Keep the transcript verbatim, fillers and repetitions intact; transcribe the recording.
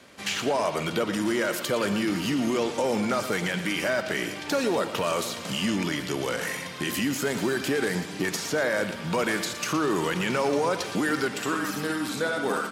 Schwab and the W E F telling you you will own nothing and be happy. Tell you what, Klaus, you lead the way. If you think we're kidding, it's sad, but it's true. And you know what? We're the Truth News Network.